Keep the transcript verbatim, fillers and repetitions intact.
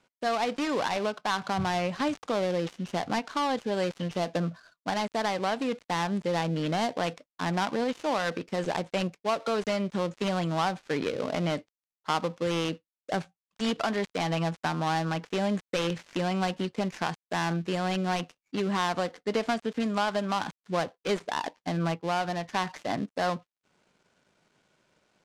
So I do. I look back on my high school relationship, my college relationship, and when I said I love you to them, did I mean it? Like, I'm not really sure, because I think what goes into feeling love for you, and it's probably a deep understanding of someone, like feeling safe, feeling like you can trust them, feeling like you have, like, the difference between love and lust. What is that? And, like, love and attraction. So